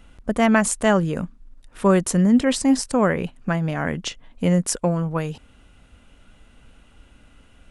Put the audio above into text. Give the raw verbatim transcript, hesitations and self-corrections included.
But I must tell you, for it's an interesting story, my marriage, in its own way.